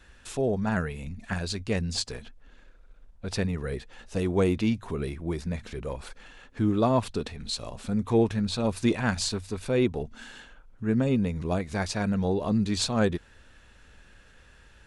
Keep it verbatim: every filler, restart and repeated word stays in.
for marrying as against it. At any rate, they weighed equally with Nekhludoff, who laughed at himself and called himself the ass of the fable, remaining like that animal undecided.